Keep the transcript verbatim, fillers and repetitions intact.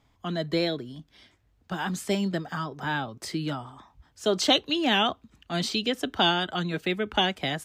on a daily, but I'm saying them out loud to y'all. So check me out on She Gets a Pod on your favorite podcast